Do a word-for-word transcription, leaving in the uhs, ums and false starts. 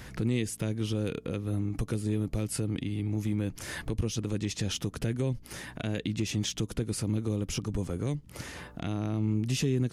To nie jest tak, że pokazujemy palcem i mówimy poproszę dwadzieścia sztuk tego i dziesięć sztuk tego samego, ale przygubowego. Dzisiaj jednak